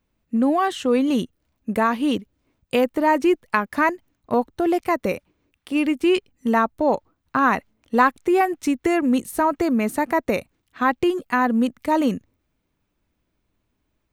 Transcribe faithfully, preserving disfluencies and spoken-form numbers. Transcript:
ᱱᱚᱣᱟ ᱥᱳᱭᱞᱤ ᱜᱟᱦᱤᱨ ᱮᱛᱚᱨᱟᱡᱤᱛ ᱟᱠᱷᱟᱱ, ᱚᱠᱛᱚ ᱞᱮᱠᱟᱛᱮ ᱠᱤᱨᱡᱤᱼᱞᱟᱯᱚᱜ ᱟᱨ ᱞᱟᱹᱠᱛᱤᱭᱟᱱ ᱪᱤᱛᱟᱹᱨ ᱢᱤᱫᱥᱟᱣᱛᱮ ᱢᱮᱥᱟ ᱠᱟᱛᱮ ᱦᱟᱹᱴᱤᱧ ᱟᱨ ᱢᱤᱫᱠᱟᱞᱤᱱ